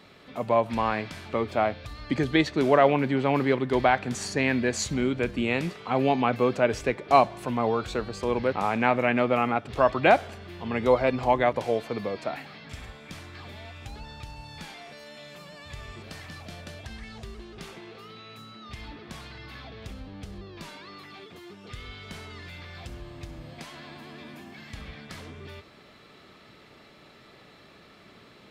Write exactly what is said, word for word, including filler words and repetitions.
above my bow tie. Because basically what I want to do is I want to be able to go back and sand this smooth at the end. I want my bow tie to stick up from my work surface a little bit. Uh, now that I know that I'm at the proper depth, I'm going to go ahead and hog out the hole for the bow tie.